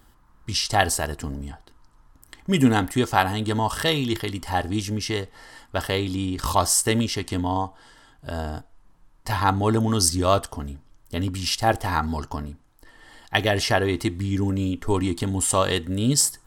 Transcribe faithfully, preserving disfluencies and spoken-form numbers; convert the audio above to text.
بیشتر سرتون میاد. میدونم توی فرهنگ ما خیلی خیلی ترویج میشه و خیلی خواسته میشه که ما تحملمون رو زیاد کنیم، یعنی بیشتر تحمل کنیم. اگر شرایط بیرونی طوریه که مساعد نیست،